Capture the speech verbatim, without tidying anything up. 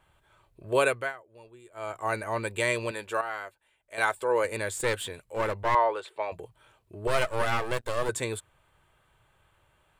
What about when we uh on on the game winning drive and I throw an interception or the ball is fumbled? What or I let the other team